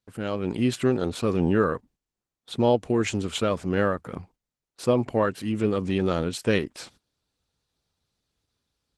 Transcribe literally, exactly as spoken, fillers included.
found in Eastern and Southern Europe, small portions of South America, some parts even of the United States.